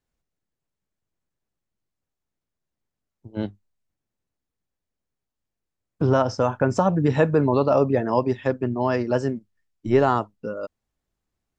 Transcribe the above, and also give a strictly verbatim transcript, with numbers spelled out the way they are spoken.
مم. لا صراحة كان صاحبي بيحب الموضوع ده قوي، يعني هو بيحب ان هو ي- لازم يلعب